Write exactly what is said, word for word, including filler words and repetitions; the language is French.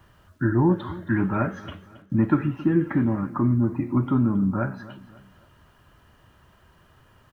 L'autre, le basque, n'est officiel que dans la communauté autonome basque.